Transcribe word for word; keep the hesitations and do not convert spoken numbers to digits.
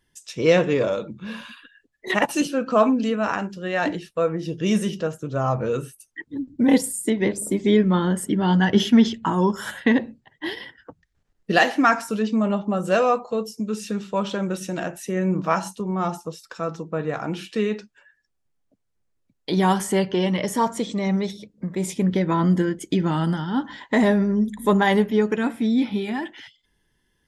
Mysterien. Herzlich willkommen, liebe Andrea. Ich freue mich riesig, dass du da bist. Merci, merci vielmals, Ivana. Ich mich auch. Vielleicht magst du dich mal noch mal selber kurz ein bisschen vorstellen, ein bisschen erzählen, was du machst, was gerade so bei dir ansteht. Ja, sehr gerne. Es hat sich nämlich ein bisschen gewandelt, Ivana, ähm, von meiner Biografie her.